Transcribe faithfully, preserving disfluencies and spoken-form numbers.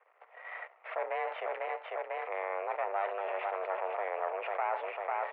Somente, somente, na verdade, nós já estamos acompanhando alguns passos, passos.